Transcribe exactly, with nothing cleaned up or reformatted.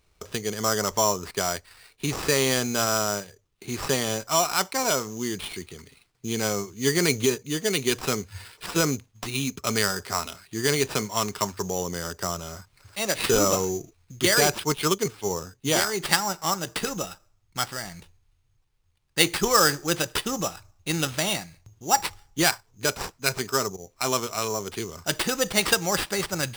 thinking, am I going to follow this guy? He's saying, uh, he's saying, oh, I've got a weird streak in me. You know, you're going to get, you're going to get some, some deep Americana. You're going to get some uncomfortable Americana. And a tuba. So Gary, that's what you're looking for. Yeah. Gary Talent on the tuba, my friend. They tour with a tuba in the van. What? Yeah, that's that's incredible. I love it. I love a tuba. A tuba takes up more space than a